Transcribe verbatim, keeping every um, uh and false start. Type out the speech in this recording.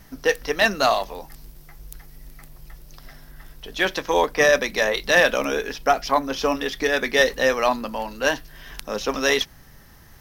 dipped him in the awful. So just before Kirby Gate Day, I don't know, it was perhaps on the Sunday, Kirby Gate Day were on the Monday, or some of these